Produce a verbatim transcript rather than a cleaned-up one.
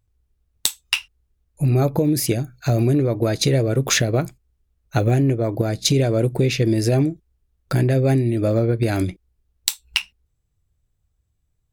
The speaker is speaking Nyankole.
Omwaka omusya abamwe nibagwakira barikushaba, abandi nibagwakira barikweshemezamu kandi abandi nibaba babyami.